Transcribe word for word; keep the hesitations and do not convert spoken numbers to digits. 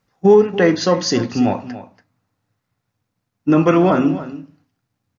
Four types of silk moth. Number one,